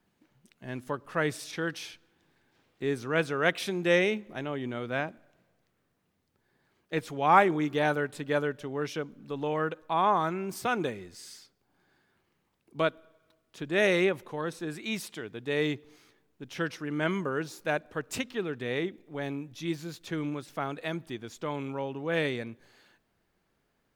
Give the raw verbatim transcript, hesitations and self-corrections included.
And for Christ Church is Resurrection Day. I know you know that. It's why we gather together to worship the Lord on Sundays. But today, of course, is Easter, the day the church remembers that particular day when Jesus' tomb was found empty, the stone rolled away, and